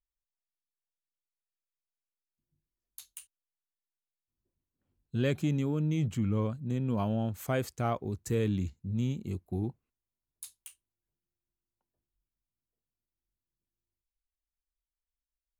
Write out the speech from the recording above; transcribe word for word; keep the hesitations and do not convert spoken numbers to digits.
Lekki ni ó ní jùlọ nínú àwọn five star hòtẹ́ẹ̀lì ní Èkó.